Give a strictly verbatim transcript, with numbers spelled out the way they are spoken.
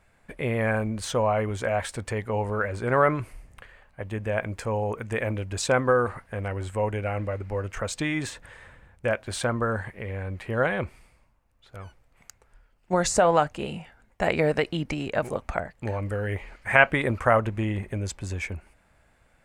and so I was asked to take over as interim. I did that until the end of December, and I was voted on by the Board of Trustees that December, and here I am. So we're so lucky that you're the E D of Look Park. Well, I'm very happy and proud to be in this position.